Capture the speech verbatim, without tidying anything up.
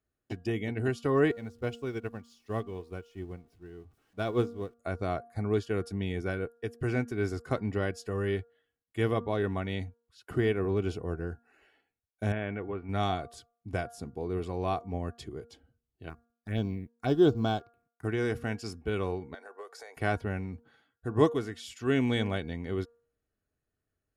to dig into her story, and especially the different struggles that she went through. That was what I thought kind of really stood out to me, is that it's presented as this cut and dried story. Give up all your money, create a religious order. And it was not that simple. There was a lot more to it. Yeah. And I agree with Matt. Cordelia Frances Biddle, in her book, Saint Catherine, her book was extremely enlightening. It was